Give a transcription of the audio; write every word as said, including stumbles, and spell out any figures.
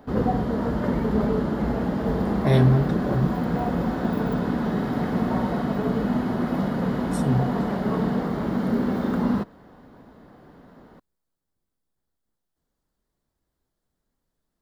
É muito bom. Sim.